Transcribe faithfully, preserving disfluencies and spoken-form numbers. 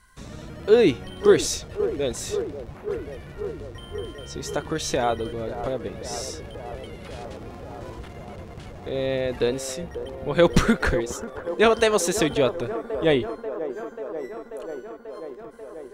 Ai, curse. Dance. Você está curseado agora, parabéns. É, dane-se. Morreu por curse. Derrotei você, seu idiota. E aí?